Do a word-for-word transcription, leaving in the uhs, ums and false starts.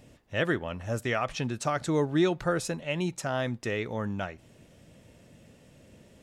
Everyone has the option to talk to a real person anytime, day or night.